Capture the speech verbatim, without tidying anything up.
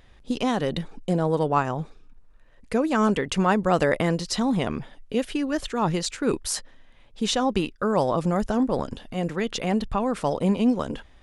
He added in a little while, "Go yonder to my brother and tell him, if he withdraw his troops, he shall be Earl of Northumberland, and rich and powerful in England.